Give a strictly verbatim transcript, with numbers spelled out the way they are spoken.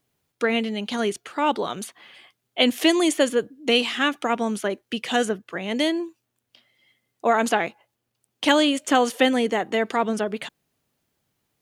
Brandon and Kelly's problems. And Finley says that they have problems like because of Brandon. Or I'm sorry, Kelly tells Finley that their problems are because